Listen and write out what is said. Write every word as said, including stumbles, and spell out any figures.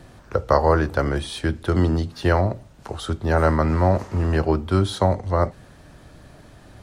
La parole est à Monsieur Dominique Tian pour soutenir l'amendement numéro deux cent vingt.